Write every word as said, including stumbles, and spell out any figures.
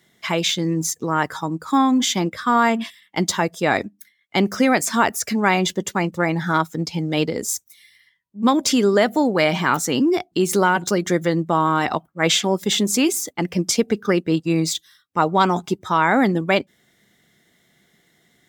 locations like Hong Kong, Shanghai, and Tokyo. And clearance heights can range between three and a half and ten metres. Multi-level warehousing is largely driven by operational efficiencies and can typically be used by one occupier, and the rent